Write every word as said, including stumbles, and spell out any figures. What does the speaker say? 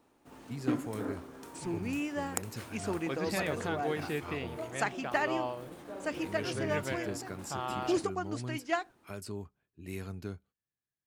dieser Folge su vida y sobre todo para su alma. Sagitario, Sagitario se da cuenta. Justo cuando usted ya... Also Lehrende